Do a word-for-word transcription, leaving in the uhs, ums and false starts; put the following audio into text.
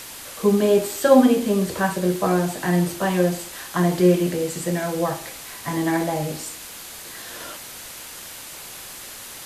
who made so many things possible for us and inspire us on a daily basis in our work and in our lives.